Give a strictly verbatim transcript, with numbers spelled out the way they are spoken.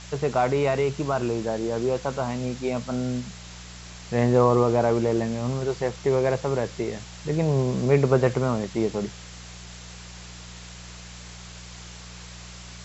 जैसे गाड़ी यार एक ही बार ले जा रही है, अभी ऐसा तो है नहीं कि अपन रेंज रोवर वगैरह भी ले लेंगे, उनमें तो सेफ्टी वगैरह सब रहती है, लेकिन मिड बजट में होनी चाहिए थोड़ी।